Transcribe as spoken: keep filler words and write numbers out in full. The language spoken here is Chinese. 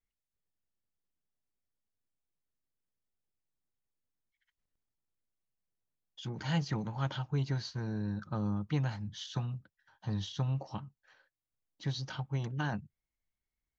煮太久的话，它会就是呃变得很松，很松垮，就是它会烂。